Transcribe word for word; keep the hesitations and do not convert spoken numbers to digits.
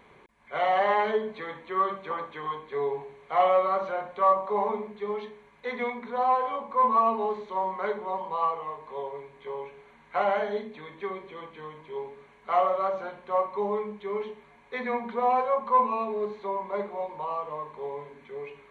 Hey, chu chu chu chu chu, elveszett a koncsos, ígyunk rájuk a mámoszon, megvan már a koncsos. Hey, chu chu chu chu chu, elveszett a koncsos, ígyunk rájuk a mámoszon, megvan már a koncsos.